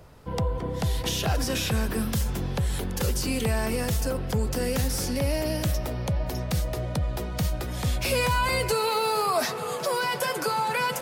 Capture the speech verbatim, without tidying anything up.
Шаг за шагом, то теряя, то путая след, я иду